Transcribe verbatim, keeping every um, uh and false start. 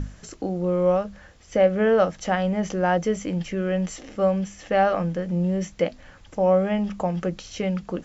Overall, several of China's largest insurance firms fell on the news that foreign competition could